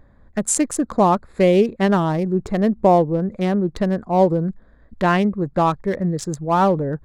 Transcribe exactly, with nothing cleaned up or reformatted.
At six o'clock, Fay and I, Lieutenant Baldwin, and Lieutenant Alden dined with Doctor and Missus Wilder,